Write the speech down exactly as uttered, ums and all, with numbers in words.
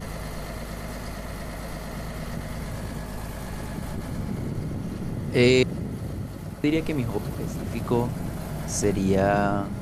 Eh, diría que mi hobby específico sería